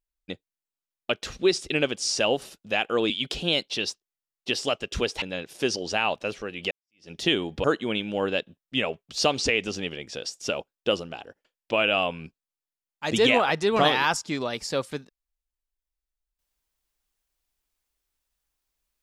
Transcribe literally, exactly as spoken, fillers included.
a twist in and of itself that early, you can't just just let the twist and then it fizzles out. That's where you get season two, but hurt you anymore that, you know, some say it doesn't even exist, so it doesn't matter. But um I did yeah, want, I did want probably, to ask you, like, so for